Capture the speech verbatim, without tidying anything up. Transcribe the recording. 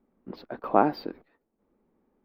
It's a classic.